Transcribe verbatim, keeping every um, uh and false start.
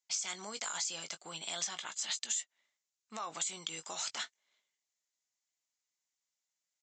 tehdessään muita asioita kuin Elsan ratsastus. Vauva syntyy kohta.